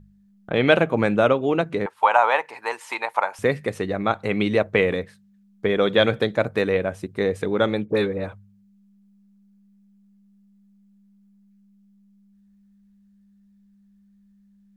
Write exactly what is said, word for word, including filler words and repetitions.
A mí me recomendaron una que fuera a ver, que es del cine francés, que se llama Emilia Pérez, pero ya no está en cartelera, así que seguramente vea.